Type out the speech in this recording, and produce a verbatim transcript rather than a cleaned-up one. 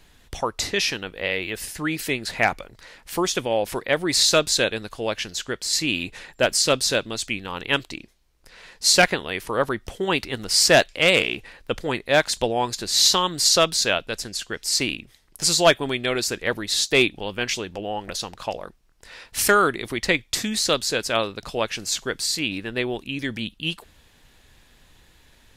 partition of A if three things happen. First of all, for every subset in the collection script C, that subset must be non-empty. Secondly, for every point in the set A, the point X belongs to some subset that's in script C. This is like when we notice that every state will eventually belong to some color. Third, if we take two subsets out of the collection script C, then they will either be equal